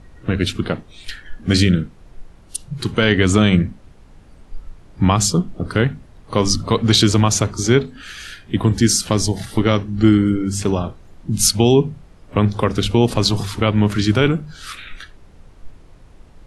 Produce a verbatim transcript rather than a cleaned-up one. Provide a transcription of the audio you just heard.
Como é que eu ia te explicar? Imagina, tu pegas em massa, ok? Deixas a massa a cozer e quando isso fazes um refogado de, sei lá, de cebola. Pronto, cortas a cebola, fazes um refogado numa frigideira.